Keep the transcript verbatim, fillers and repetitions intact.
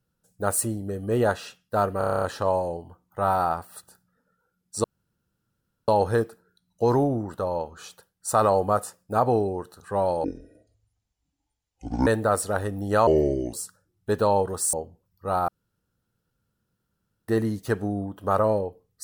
نسیم میش در مشام رفت. زاهد غرور داشت سلامت نبرد راه. رند از ره نیاز به دار و سام رفت. دلی که بود مرا